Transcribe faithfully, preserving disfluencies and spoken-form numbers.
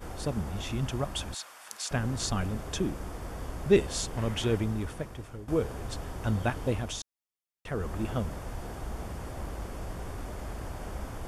Suddenly she interrupts herself and stands silent too. This on observing the effect of her words, and that they have so terribly home.